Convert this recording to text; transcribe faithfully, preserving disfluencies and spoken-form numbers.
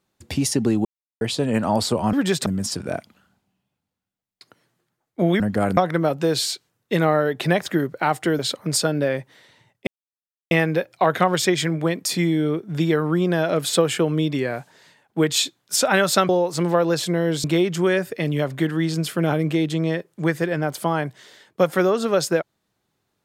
peaceably with the person and also on we're just in the midst of that. Well, we were talking about this in our Connect group after this on Sunday, and our conversation went to the arena of social media, which I know some people, some of our listeners engage with, and you have good reasons for not engaging it with it, and that's fine. But for those of us that